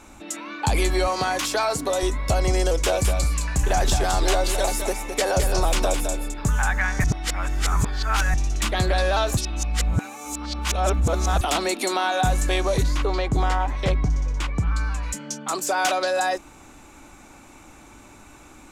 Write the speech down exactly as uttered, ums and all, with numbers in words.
I give you all my trust, but you don't need no dust. Without you, I'm lost, I still get lost in my thoughts. I can't get lost. I'm making my last pay, but you still make my head. I'm tired of it like